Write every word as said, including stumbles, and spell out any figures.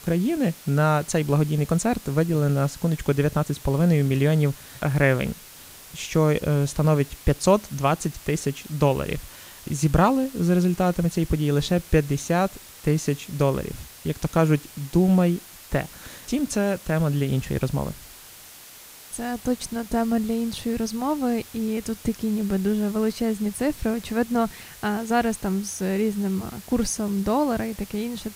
України на цей благодійний концерт виділили на секундочку дев'ятнадцять з половиною мільйонів гривень, що становить п'ятсот двадцять тисяч доларів. Зібрали за результатами цієї події лише п'ятдесят тисяч доларів. Як то кажуть, думайте. Втім, це тема для іншої розмови. Це точно тема для іншої розмови, і тут такі ніби дуже величезні цифри. Очевидно, зараз там з різним курсом долара і таке інше,